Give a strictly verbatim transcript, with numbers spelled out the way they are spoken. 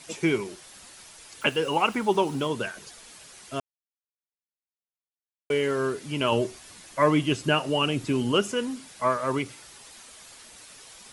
too. I th- a lot of people don't know that. Uh, where, you know, are we just not wanting to listen? Are, are we...